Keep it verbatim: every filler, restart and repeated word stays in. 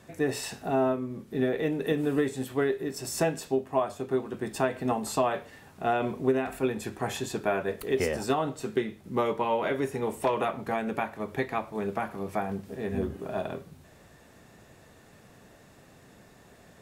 This, um, you know, in, in the regions where it's a sensible price for people to be taken on site um, without feeling too precious about it. It's yeah. designed to be mobile. Everything will fold up and go in the back of a pickup or in the back of a van, you know. Uh,